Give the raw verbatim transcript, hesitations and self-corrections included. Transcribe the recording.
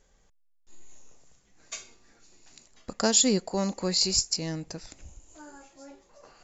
покажи иконку ассистентов